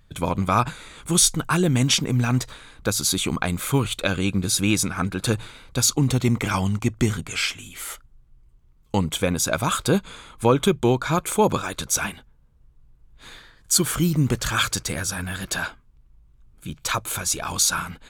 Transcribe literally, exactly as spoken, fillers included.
worden war, wussten alle Menschen im Land, dass es sich um ein furchterregendes Wesen handelte, das unter dem grauen Gebirge schlief. Und wenn es erwachte, wollte Burkhard vorbereitet sein. Zufrieden betrachtete er seine Ritter. Wie tapfer sie aussahen,